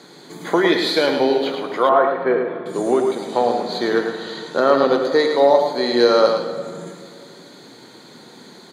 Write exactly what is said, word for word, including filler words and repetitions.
pre-assembled or dry fit the wood components here. Now I'm going to take off the uh,